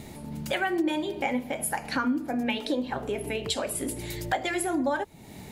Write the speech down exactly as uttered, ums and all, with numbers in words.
There are many benefits that come from making healthier food choices, but there is a lot of